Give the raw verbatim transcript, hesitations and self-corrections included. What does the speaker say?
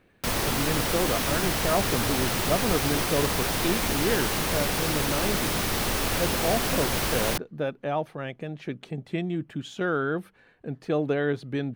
of Minnesota, Arne Carlson, who was governor of Minnesota for eight years uh, in the nineties, has also said that Al Franken should continue to serve until there has been